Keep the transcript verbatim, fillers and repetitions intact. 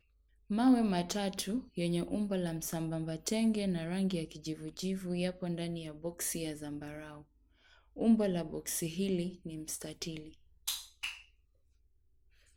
Mawe matatu yenye umbo la msambambatenge na rangi ya kijivujivu yapo ndani ya boksi ya zambarau. Umbo la boksi hili ni mstatili.